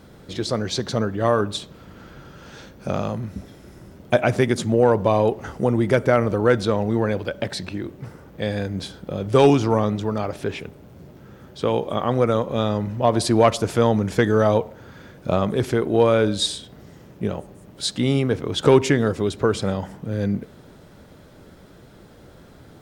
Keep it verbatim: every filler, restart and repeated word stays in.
It's just under six hundred yards. Um, I, I think it's more about when we got down into the red zone, we weren't able to execute, and uh, those runs were not efficient. So uh, I'm going to um, obviously watch the film and figure out um, if it was, you know, scheme, if it was coaching, or if it was personnel. And